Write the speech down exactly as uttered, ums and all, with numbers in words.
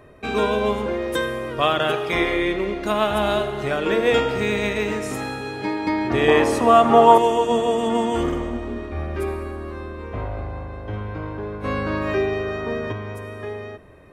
Para que nunca te alejes de su amor.